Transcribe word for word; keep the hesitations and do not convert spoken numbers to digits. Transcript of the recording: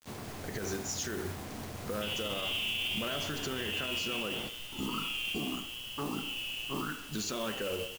because it's true. But uh, when I was first doing it, it kind of sounded like, just sounded like a